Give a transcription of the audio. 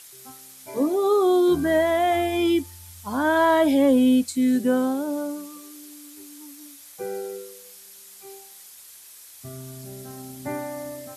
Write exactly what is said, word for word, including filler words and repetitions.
Oh, babe, I hate to go.